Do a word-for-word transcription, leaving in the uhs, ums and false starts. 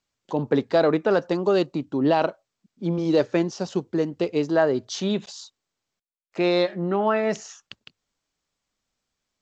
complicar. Ahorita la tengo de titular y mi defensa suplente es la de Chiefs, que no es